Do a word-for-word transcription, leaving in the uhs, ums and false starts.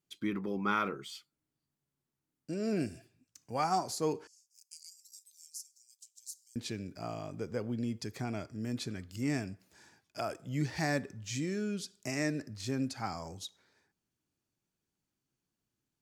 disputable matters. Mm. Wow. So mentioned uh, that, that we need to kind of mention again, uh, you had Jews and Gentiles